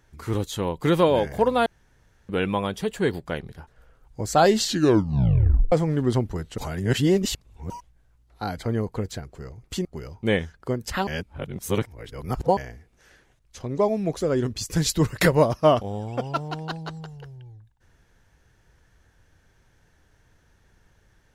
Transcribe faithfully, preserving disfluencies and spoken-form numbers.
그렇죠. 그래서 네. 코로나 멸망한 최초의 국가입니다. 어, 싸이 씨가 성립을 선포했죠. 아니요. 비엔디 아 전혀 그렇지 않고요. 핀고요. 네. 그건 창. 네. 네. 전광훈 목사가 이런 비슷한 시도를 할까봐. 어...